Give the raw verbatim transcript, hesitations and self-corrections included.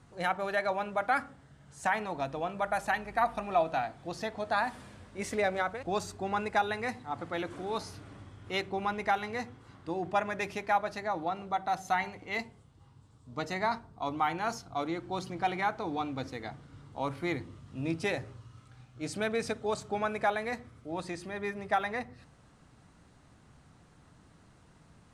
यहाँ पे हो जाएगा वन बटा साइन होगा, तो वन बटा साइन का क्या फॉर्मूला होता है, कोसेक होता है, इसलिए हम यहाँ पे कोस कॉमन निकाल लेंगे। यहाँ पे पहले कोस ए कॉमन निकालेंगे, तो ऊपर में देखिए क्या बचेगा, वन बटा साइन ए बचेगा और माइनस, और ये कोस निकल गया तो वन बचेगा। और फिर नीचे इसमें भी इसे कोस कॉमन निकालेंगे, कोस इसमें भी निकालेंगे,